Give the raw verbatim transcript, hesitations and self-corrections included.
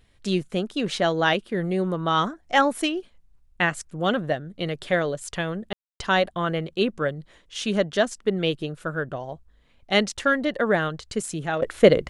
"Do you think you shall like your new mamma, Elsie?" asked one of them in a careless tone, and tied on an apron she had just been making for her doll, and turned it around to see how it fitted.